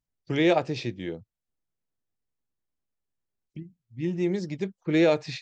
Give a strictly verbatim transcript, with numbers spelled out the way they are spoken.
Kuleye ateş ediyor. Bi bildiğimiz gidip kuleye ateş